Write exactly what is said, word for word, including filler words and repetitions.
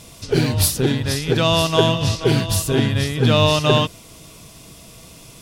Hüseyin ey canan, Hüseyin ey canan.